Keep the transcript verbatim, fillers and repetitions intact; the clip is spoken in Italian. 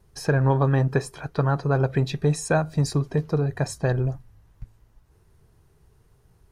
Essere nuovamente strattonato dalla principessa fin sul tetto del castello.